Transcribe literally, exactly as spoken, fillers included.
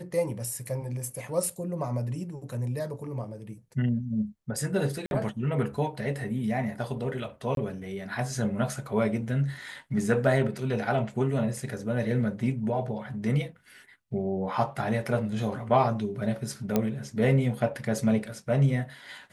التاني، بس كان الاستحواذ كله مع مدريد وكان اللعب كله مع مدريد. مم. بس انت تفتكر بس برشلونه بالقوه بتاعتها دي يعني هتاخد دوري الابطال ولا ايه؟ انا حاسس ان المنافسه قويه جدا، بالذات بقى هي بتقول للعالم كله انا لسه كسبانه ريال مدريد بعبع الدنيا، وحط عليها ثلاث ماتشات ورا بعض، وبنافس في الدوري الاسباني، وخدت كاس ملك اسبانيا.